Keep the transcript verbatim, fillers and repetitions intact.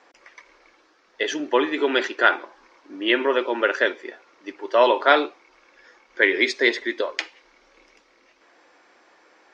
Es un político mexicano, miembro de Convergencia, diputado local, periodista y escritor.